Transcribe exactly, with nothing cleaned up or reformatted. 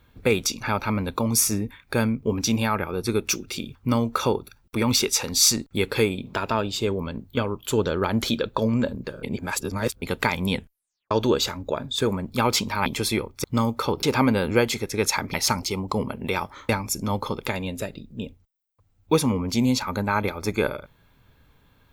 背景，还有他们的公司，跟我们今天要聊的这个主题 No Code， 不用写程式也可以达到一些我们要做的软体的功能的一个概念，高度的相关，所以我们邀请他来就是有 No Code， 而且他们的 Regic 这个产品来上节目跟我们聊这样子 No Code 的概念在里面。为什么我们今天想要跟大家聊这个